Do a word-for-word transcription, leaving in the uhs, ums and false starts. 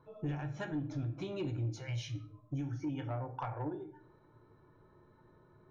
Leɛtab n tmetti ideg nettɛici, yewwet-iyi ɣer uqerruy.